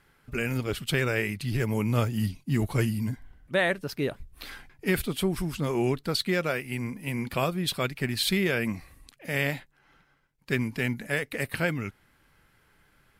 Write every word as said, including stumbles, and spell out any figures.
blandede resultater af i de her måneder i, i Ukraine. Hvad er det, der sker? Efter to tusind og otte, der sker der en, en gradvis radikalisering af, den, den, af, af Kreml.